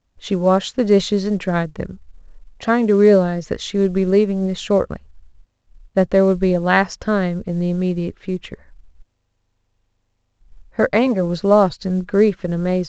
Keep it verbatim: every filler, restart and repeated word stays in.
She washed the dishes and dried them, trying to realize that she would be leaving this shortly, that there would be a last time in the immediate future. Her anger was lost in grief and amazement.